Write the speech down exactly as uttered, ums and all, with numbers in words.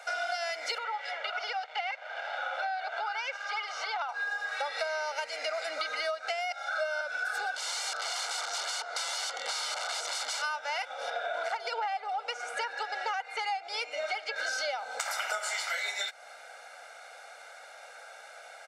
نديروا لهم اون بيبليوتيك في الكوليج ديال الجهه. دونك غادي نديروا اون بيبليوتيك مكتوب افيك ونخليوها لهم باش يستافدوا منها التلاميذ ديال ديك الجهه.